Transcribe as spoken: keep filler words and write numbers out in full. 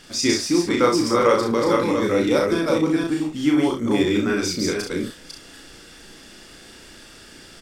всех сил пытаться набрать обороты, и, вероятно, это будет его медленная смерть.